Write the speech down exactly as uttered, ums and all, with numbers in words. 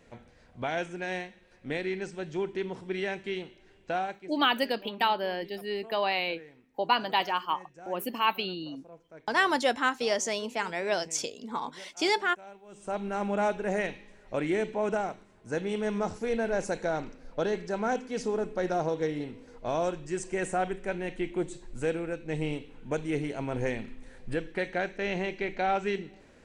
乌马这个频道的就是各位伙伴们大家好，我是 Papi。 那我们觉得 Papi 的声音非常的热情，其实 Papi ज़मीन में मख्फी न रह सका और एक जमात की सूरत पैदा हो गई और जिसके साबित करने की कुछ ज़रूरत नहीं, बद यही अमर है। जबकि कहते हैं कि काज़िब